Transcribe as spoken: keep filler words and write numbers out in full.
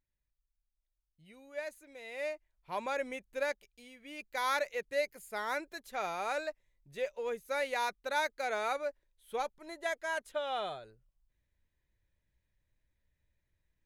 यूएसमे हमर मित्रक EV car एतेक शान्त छल जे ओहिसँ यात्रा करब स्वप्न जकाँ छल।